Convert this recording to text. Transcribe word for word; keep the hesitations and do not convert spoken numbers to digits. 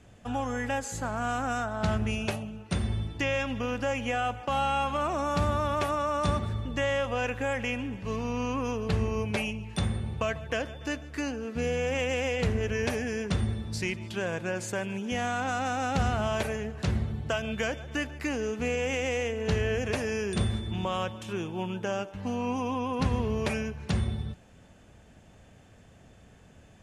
முள்ள சாமி தேம்புதையா பாவம் தேவர்களின் பூமி பட்டத்துக்கு வேறு சிற்றரசன் யாரு தங்கத்துக்கு வேறு மாற்று உண்டா கூறு